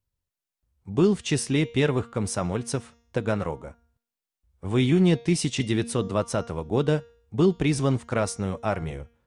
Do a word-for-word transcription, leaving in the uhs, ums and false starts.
Был в числе первых комсомольцев Таганрога. В июне тысяча девятьсот двадцатого года был призван в Красную армию,